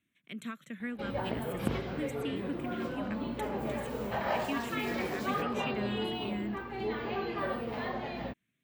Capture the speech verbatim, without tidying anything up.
and talk to her lovely assistant, Lucy, who can help you out. I'm just a huge fan of everything she does, and